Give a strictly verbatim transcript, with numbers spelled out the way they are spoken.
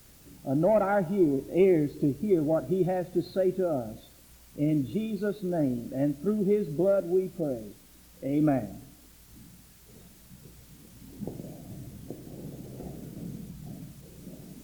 Anoint our hear, ears to hear what He has to say to us. In Jesus' name and through His blood we pray. Amen.